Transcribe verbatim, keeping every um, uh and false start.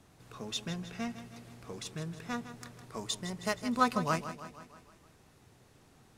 Postman Pat, Postman Pat, Postman Pat, in black and white.